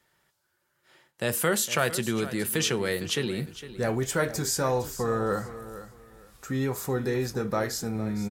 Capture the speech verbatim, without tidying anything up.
They first tried to do it the official way in Chile. Yeah, we tried to sell for three or four days the bikes in